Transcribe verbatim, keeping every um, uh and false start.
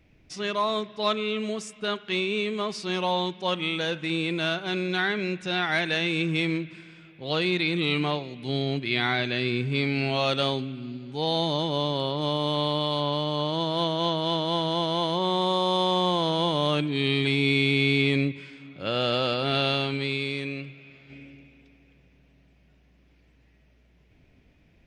صراط المستقيم صراط الذين أنعمت عليهم غير المغضوب عليهم ولا الضالين آمين.